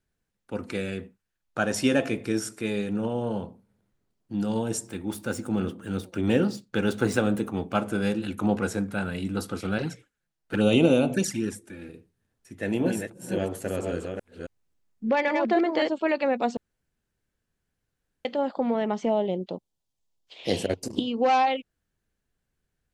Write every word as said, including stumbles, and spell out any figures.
porque pareciera que, que es que no, no este, gusta así como en los, en los primeros, pero es precisamente como parte de él, el cómo presentan ahí los personajes. Pero de ahí en adelante, sí, este, si te animas, te va a gustar bastante. Bueno, justamente eso fue lo que me pasó. Todo es como demasiado lento. Exacto. Igual